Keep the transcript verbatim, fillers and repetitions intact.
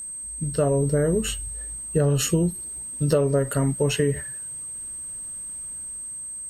del d'Eus i al sud del de Campossí.